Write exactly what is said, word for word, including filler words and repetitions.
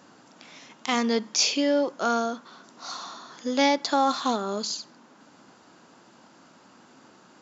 and to a little house.